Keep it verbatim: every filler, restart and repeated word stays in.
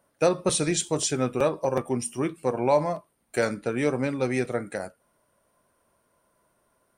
Tal passadís pot ser natural o reconstruït per l'home que anteriorment l'havia trencat.